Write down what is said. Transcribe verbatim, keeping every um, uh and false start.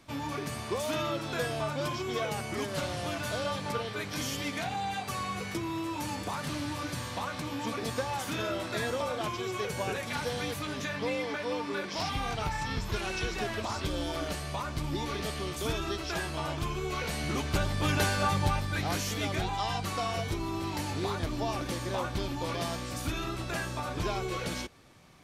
Gol berspiak Subritan, eroul acestei partide, două goluri și un asist în aceste plus din minutul douăzeci și unu. Acțiunea lui Aftal vine foarte greu cânturați.